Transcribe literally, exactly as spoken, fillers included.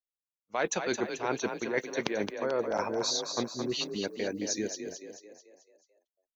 Weitere geplante Projekte wie ein Feuerwehrhaus konnten nicht mehr realisiert werden.